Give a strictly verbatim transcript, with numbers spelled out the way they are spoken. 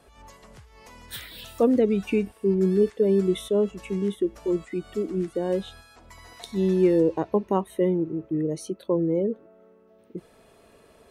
Comme d'habitude, pour nettoyer le sol, j'utilise ce produit tout usage qui euh, a un parfum de la citronnelle.